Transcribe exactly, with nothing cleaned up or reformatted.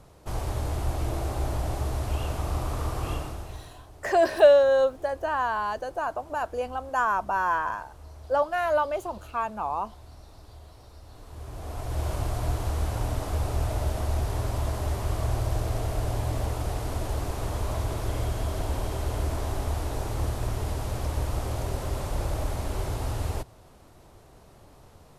คือจ๊ะจ๋า จ๊ะจ๋าต้องแบบเรียงลำดับอะ แล้วงานเราไม่สำคัญเหรอ?